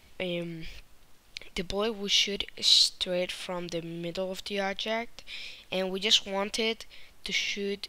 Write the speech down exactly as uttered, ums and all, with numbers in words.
um, the bullet will shoot straight from the middle of the object, and we just want it to shoot